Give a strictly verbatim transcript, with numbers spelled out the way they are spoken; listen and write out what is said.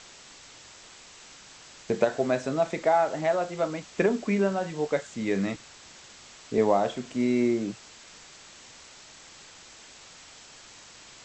Você está começando a ficar relativamente tranquila na advocacia, né? Eu acho que